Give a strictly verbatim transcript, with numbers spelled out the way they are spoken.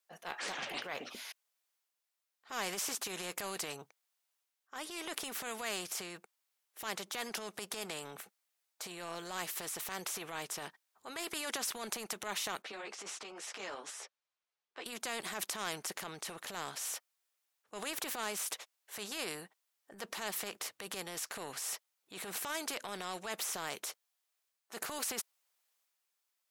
That, that would be great. Hi, this is Julia Golding. Are you looking for a way to find a gentle beginning to your life as a fantasy writer? Or maybe you're just wanting to brush up your existing skills, but you don't have time to come to a class. Well, we've devised for you the perfect beginner's course. You can find it on our website. The course is